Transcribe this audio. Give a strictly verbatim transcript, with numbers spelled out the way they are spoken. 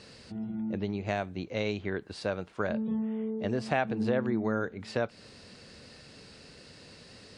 And then you have the A here at the seventh fret. And this happens everywhere except